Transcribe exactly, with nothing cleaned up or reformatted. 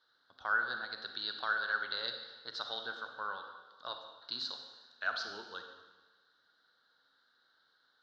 a part of it and I get to be a part of it every day, it's a whole different world of diesel. Absolutely.